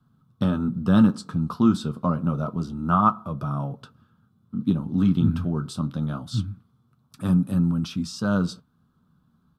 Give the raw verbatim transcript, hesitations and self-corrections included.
And then it's conclusive. All right, no, that was not about, you know, leading mm-hmm. towards something else. Mm-hmm. And and when she says,